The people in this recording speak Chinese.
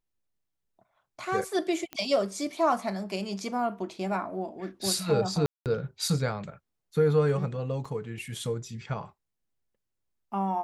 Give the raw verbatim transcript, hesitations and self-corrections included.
他对，是必须得有机票才能给你机票的补贴吧？我我我猜的话，是是是是这样的，所以说有很多 local 就去收机票。哦